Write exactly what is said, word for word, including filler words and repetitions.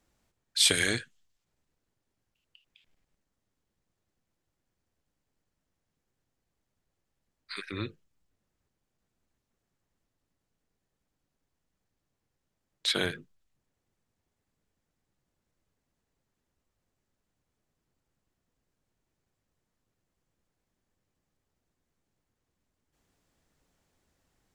Sí, ujú, sí,